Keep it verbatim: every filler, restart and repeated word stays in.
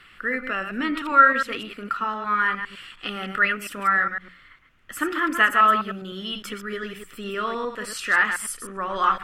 group of mentors that you can call on and brainstorm. Sometimes that's all you need to really feel the stress roll off